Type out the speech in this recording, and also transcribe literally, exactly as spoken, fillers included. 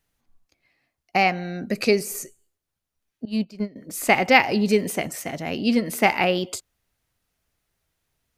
um, because you didn't set a date. You didn't set, set a date. You didn't set a